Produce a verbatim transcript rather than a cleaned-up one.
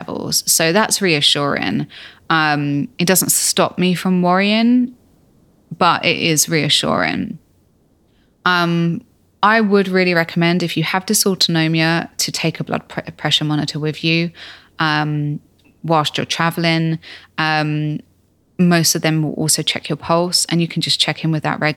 levels. So that's reassuring. Um, it doesn't stop me from worrying, but it is reassuring. Um, I would really recommend, if you have dysautonomia, to take a blood pr- pressure monitor with you um, whilst you're traveling. Um, most of them will also check your pulse, and you can just check in with that regularly.